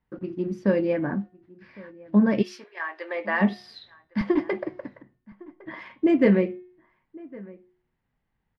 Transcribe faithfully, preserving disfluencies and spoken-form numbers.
Bildiğimi söyleyemem. Ona eşim yardım eder. Ne demek?